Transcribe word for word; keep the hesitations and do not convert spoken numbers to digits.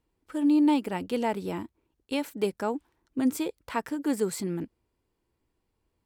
फोरनि नायग्रा गेलारिया एफ डेकआव मोनसे थाखो गोजौसिनमोन।